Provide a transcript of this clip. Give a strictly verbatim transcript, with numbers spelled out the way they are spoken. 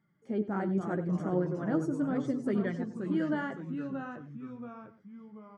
keeper, you try to control everyone else's emotions so you don't have to feel that. Feel that, feel that, feel that.